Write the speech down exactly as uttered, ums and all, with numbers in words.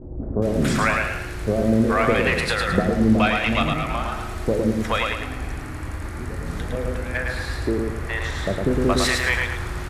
Friend, Prime Minister, Baini Mahama, Pacific